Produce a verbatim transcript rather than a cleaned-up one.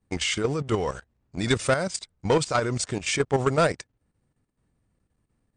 Shilador. Need it fast? Most items can ship overnight.